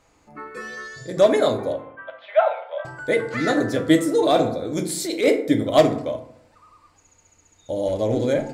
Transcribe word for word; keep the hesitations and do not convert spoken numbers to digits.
え、ダメなのか？あ、違うのか？え、なんかじゃあ別のがあるのか？写し絵っていうのがあるのか？ああ、なるほどね。